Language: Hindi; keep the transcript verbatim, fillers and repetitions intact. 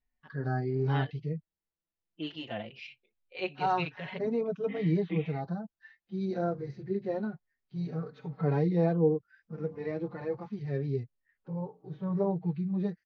कढ़ाई, हाँ हाँ ठीक है। एक ही कढ़ाई, एक हाँ किसकी कढ़ाई। नहीं नहीं, मतलब मैं ये सोच रहा था कि बेसिकली क्या है ना, कि अ, जो कढ़ाई है यार वो, मतलब मेरे यहाँ जो कढ़ाई है वो काफी हैवी है, तो उसमें मतलब वो कुकिंग मुझे